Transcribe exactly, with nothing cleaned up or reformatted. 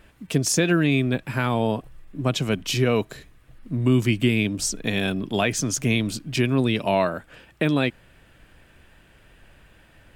considering how much of a joke movie games and licensed games generally are, and like